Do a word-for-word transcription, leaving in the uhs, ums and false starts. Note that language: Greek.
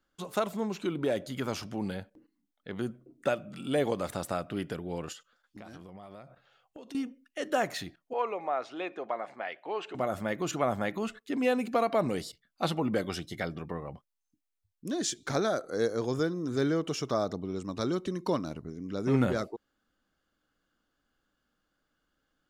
Θα έρθουν όμως και οι Ολυμπιακοί και θα σου πούνε, επειδή τα λέγονται αυτά στα Twitter Wars κάθε εβδομάδα, ότι εντάξει, όλο μας λέτε ο Παναθηναϊκός και ο Παναθηναϊκός και ο Παναθηναϊκός και μία νίκη παραπάνω έχει. Ας ο Ολυμπιακός έχει και καλύτερο πρόγραμμα. Ναι, καλά. Ε, εγώ δεν, δεν λέω τόσο τα, τα αποτελέσματα. Λέω την εικόνα, ρε παιδί. Δηλαδή ο ναι. Ολυμπιακός